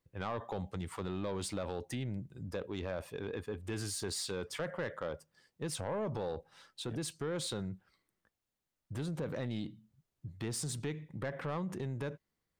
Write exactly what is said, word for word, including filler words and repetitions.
in our company for the lowest level team that we have, if, if this is his uh, track record, it's horrible. So yeah. This person doesn't have any business big background in that